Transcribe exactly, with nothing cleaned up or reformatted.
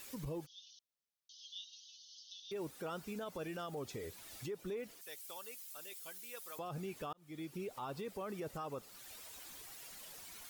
ભૌગોલિક ઉત્ક્રાંતિના પરિણામો છે જે પ્લેટ ટેક્ટોનિક અને ખંડીય પ્રવાહની કામગીરીથી આજે પણ યથાવત